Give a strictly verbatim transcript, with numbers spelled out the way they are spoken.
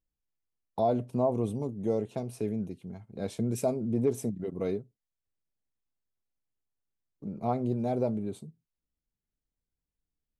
Alp Navruz mu Görkem Sevindik mi? Ya şimdi sen bilirsin gibi burayı. Hangi nereden biliyorsun?